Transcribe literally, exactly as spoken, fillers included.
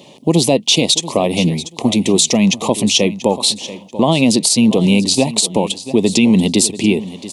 "What is that chest?" cried Henry, pointing to a strange coffin-shaped box, lying as it seemed on the exact spot where the demon had disappeared.